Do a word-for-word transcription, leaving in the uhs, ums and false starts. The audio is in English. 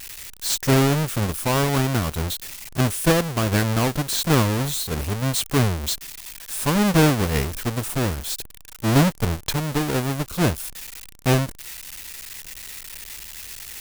strewn from the faraway mountains, and fed by their melted snows and hidden springs, find their way through the forest, leap and tumble over the cliff, and